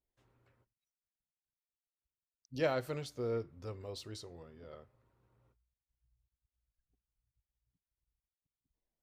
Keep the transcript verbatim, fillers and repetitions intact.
Yeah, I finished the the most recent one. Yeah.